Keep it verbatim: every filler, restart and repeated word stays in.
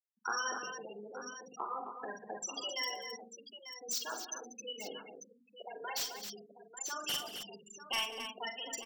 are members of a particular instructional period, social, and political